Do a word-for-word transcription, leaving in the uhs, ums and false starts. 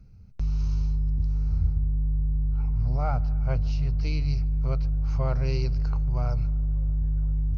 влад а четыре от форейн ван.